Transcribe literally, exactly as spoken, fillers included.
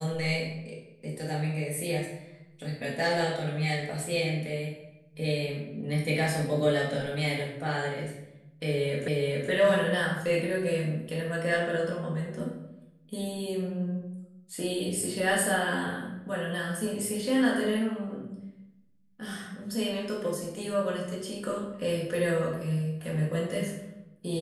donde eh, esto también que decías, respetar la autonomía del paciente, eh, en este caso un poco la autonomía de los padres. Eh, eh, pero bueno, nada, Fede, creo que, que nos va a quedar para otro momento. Y mm, si, si llegas a, bueno, nada, si, si llegan a tener un, ah, un seguimiento positivo con este chico, eh, espero que, que me cuentes.